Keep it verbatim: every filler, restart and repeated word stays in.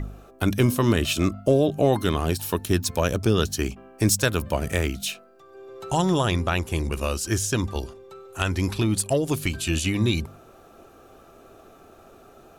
and information all organized for kids by ability instead of by age. Online banking with us is simple and includes all the features you need.